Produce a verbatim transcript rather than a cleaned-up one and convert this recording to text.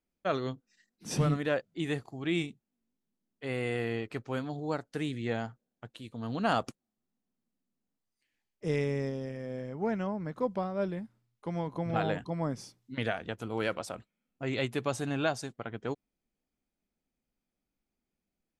algo. Bueno, Sí. mira, y descubrí eh, que podemos jugar trivia aquí, como en una app. Eh, bueno, me copa, dale. ¿Cómo, cómo, Vale, cómo es? mira, ya te lo voy a pasar. Ahí, ahí te pasé el enlace para que te